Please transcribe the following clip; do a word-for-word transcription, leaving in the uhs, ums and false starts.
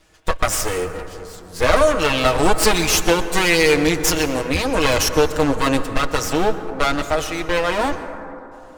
אז זהו, לרוץ לשתות מיץ רימונים או להשקות כמובן את בת הזוג בהנחה שהיא בהיריון?